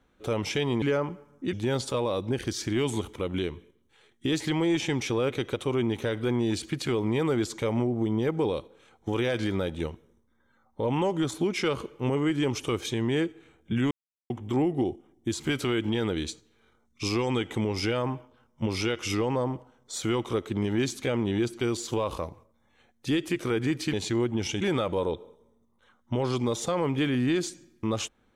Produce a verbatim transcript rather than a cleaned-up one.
Отомщение лям и день стало одних из серьезных проблем. Если мы ищем человека, который никогда не испытывал ненависть, кому бы ни было, вряд ли найдем. Во многих случаях мы видим, что в семье люди друг к другу испытывают ненависть. Жены к мужьям, мужья к женам, свекра к невесткам, невестка к свахам. Дети к родителям сегодняшней или наоборот. Может, на самом деле есть на что